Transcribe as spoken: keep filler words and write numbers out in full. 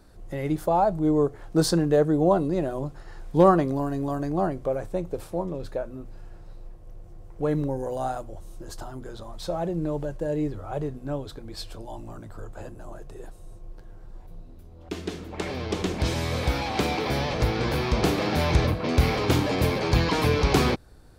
In eighty-five, we were listening to everyone, you know, learning, learning, learning, learning. But I think the formula's gotten way more reliable as time goes on. So I didn't know about that either. I didn't know it was going to be such a long learning curve. I had no idea.